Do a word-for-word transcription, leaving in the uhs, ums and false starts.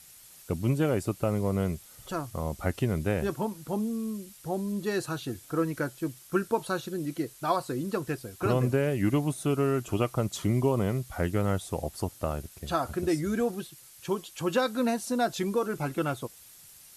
그러니까 문제가 있었다는 거는 자, 어, 밝히는데 범, 범, 범죄 사실, 그러니까 좀 불법 사실은 이렇게 나왔어요. 인정됐어요. 그런데, 그런데 유료 부스를 조작한 증거는 발견할 수 없었다. 이렇게. 자, 밝혔어요. 근데 유료 부스 조, 조작은 했으나 증거를 발견할 수 없.